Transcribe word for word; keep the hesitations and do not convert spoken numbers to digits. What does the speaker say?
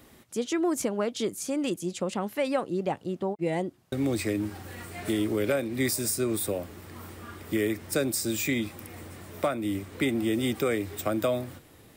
截至目前为止，清理及求偿费用已两亿多元。目前也委任律师事务所，也正持续办理并研议对船东